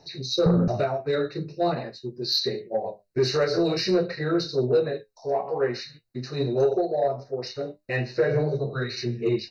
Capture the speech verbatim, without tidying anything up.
concern about their compliance with this state law. This resolution appears to limit cooperation between local law enforcement and federal immigration agents.